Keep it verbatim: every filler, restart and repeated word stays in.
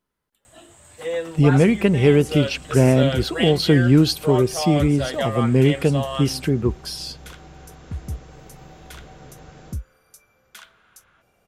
The American Heritage brand is also used for a series of American history books.